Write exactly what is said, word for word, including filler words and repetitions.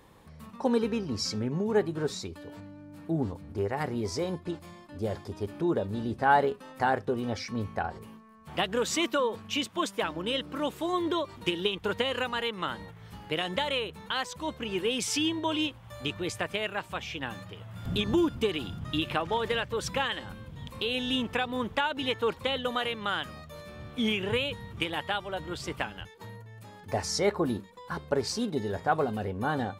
come le bellissime mura di Grosseto, uno dei rari esempi di architettura militare tardo-rinascimentale. Da Grosseto ci spostiamo nel profondo dell'entroterra maremmano per andare a scoprire i simboli di questa terra affascinante. I butteri, i cowboy della Toscana e l'intramontabile tortello maremmano, il re della tavola grossetana. Da secoli, a presidio della tavola maremmana,